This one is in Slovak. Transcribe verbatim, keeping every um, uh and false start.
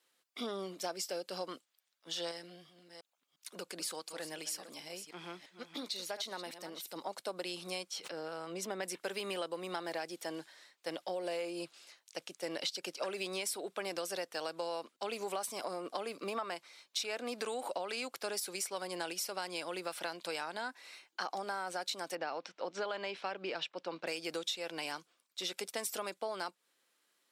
závisí to aj od toho, že dokedy sú otvorené lisovne, hej. Uh-huh, uh-huh. Čiže začíname v, ten, v tom oktobri hneď. My sme medzi prvými, lebo my máme radi ten, ten olej, taký ten, ešte keď olivy nie sú úplne dozreté, lebo olivu vlastne, oliv, my máme čierny druh olív, ktoré sú vyslovene na lisovanie, oliva frantoiana, a ona začína teda od, od zelenej farby, až potom prejde do čiernej. Čiže keď ten strom je pol na